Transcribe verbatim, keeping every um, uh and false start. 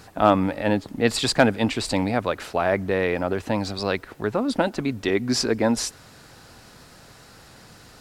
Um, and it's, it's just kind of interesting. We have like Flag Day and other things. I was like, were those meant to be digs against